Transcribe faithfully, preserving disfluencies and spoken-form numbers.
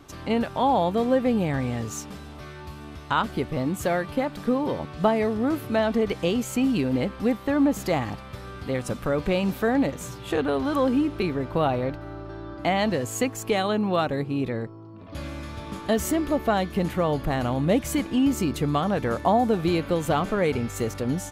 in all the living areas. Occupants are kept cool by a roof-mounted A C unit with thermostat. There's a propane furnace, should a little heat be required, and a six-gallon water heater. A simplified control panel makes it easy to monitor all the vehicle's operating systems